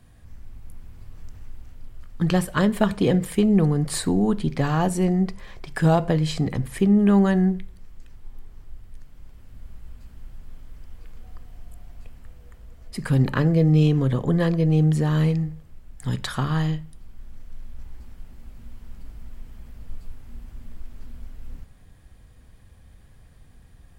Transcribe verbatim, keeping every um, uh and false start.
Und lass einfach die Empfindungen zu, die da sind, die körperlichen Empfindungen. Sie können angenehm oder unangenehm sein, neutral.